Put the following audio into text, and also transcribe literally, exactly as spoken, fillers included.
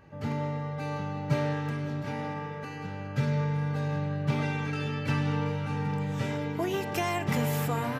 We quer que faça